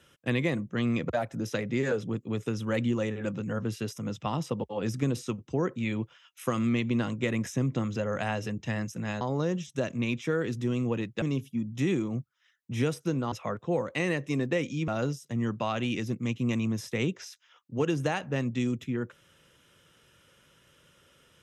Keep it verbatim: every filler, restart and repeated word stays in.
And again, bringing it back to this idea is with, with as regulated of the nervous system as possible is going to support you from maybe not getting symptoms that are as intense and as knowledge that nature is doing what it does. And if you do, just the knowledge is hardcore. And at the end of the day, even does, and your body isn't making any mistakes, what does that then do to your